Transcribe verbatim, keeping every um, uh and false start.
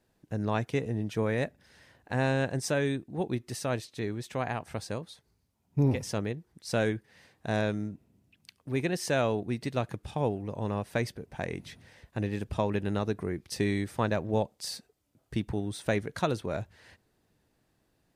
and like it and enjoy it. Uh, and so what we decided to do was try it out for ourselves, hmm. get some in. So um, we're going to sell, we did like a poll on our Facebook page, and I did a poll in another group to find out what people's favourite colours were.